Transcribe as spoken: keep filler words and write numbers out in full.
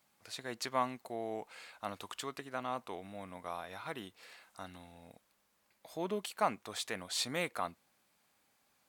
私が一番こうあの特徴的だなと思うのが、やはりあの報道機関としての使命感